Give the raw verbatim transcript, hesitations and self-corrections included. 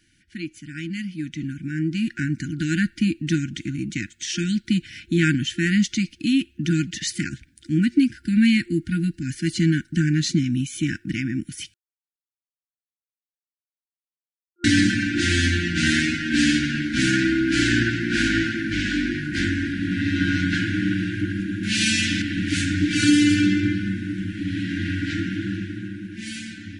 Fritz Reiner, Eugene Normandi, Antal Dorati, George ili Gerd Scholti, Janoš Ferenščik i George Sell, umetnik kome je upravo posvećena današnja emisija Vreme muzike.